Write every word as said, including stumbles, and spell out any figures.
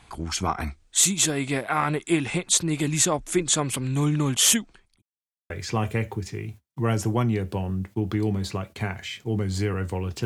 grusvejen. Sig så ikke, at Arne L. Hansen ikke er lige så opfindsom som nul nul syv. It's like equity, whereas the one-year bond will be almost like cash, almost zero volatility.